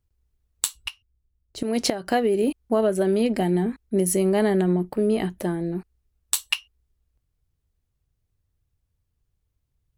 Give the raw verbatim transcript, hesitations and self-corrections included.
Kimwe cya kabiri wabaza igana ni zingana na makumi atanu.